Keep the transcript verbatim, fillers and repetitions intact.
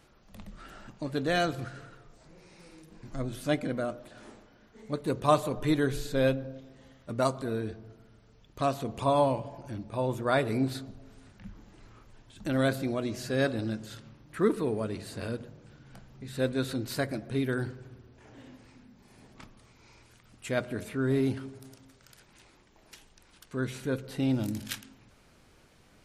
Well, today I was thinking about what the Apostle Peter said about the Apostle Paul and Paul's writings. It's interesting what he said, and it's truthful what he said. He said this in Second Peter chapter three, verse fifteen and